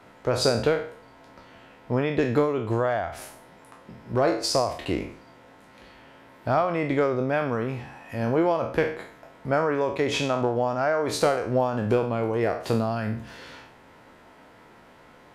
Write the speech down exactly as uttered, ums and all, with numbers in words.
Press enter. We need to go to graph. Right soft key. Now we need to go to the memory, and we want to pick memory location number one. I always start at one and build my way up to nine.